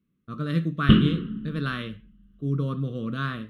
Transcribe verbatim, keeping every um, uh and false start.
เราก็เลยให้กูไปงี้ไม่เป็นไรกูโดนโมโหได้